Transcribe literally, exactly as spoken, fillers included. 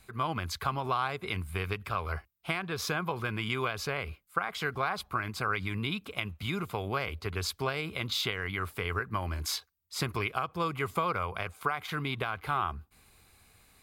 moments come alive in vivid color. Hand-assembled in the U S A, Fracture glass prints are a unique and beautiful way to display and share your favorite moments. Simply upload your photo at fracture me dot com.